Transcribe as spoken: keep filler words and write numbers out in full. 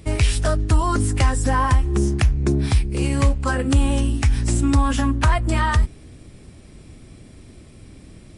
Что тут сказать, и у парней сможем поднять.